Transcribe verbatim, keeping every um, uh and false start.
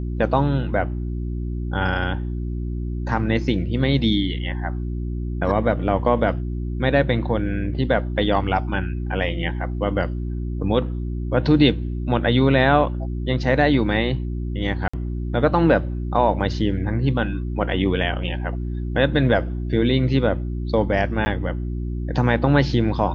จะต้องแบบอ่าทำในสิ่งที่ไม่ดีอย่างเงี้ยครับแต่ว่าแบบเราก็แบบไม่ได้เป็นคนที่แบบไปยอมรับมันอะไรอย่างเงี้ยครับว่าแบบสมมติวัตถุดิบหมดอายุแล้วยังใช้ได้อยู่ไหมอย่างเงี้ยครับเราก็ต้องแบบเอาออกมาชิมทั้งที่มันหมดอายุแล้วอย่างเงี้ยครับมันจะเป็นแบบฟีลลิ่งที่แบบโซแบดมากแบบทำไมต้องมาชิมของ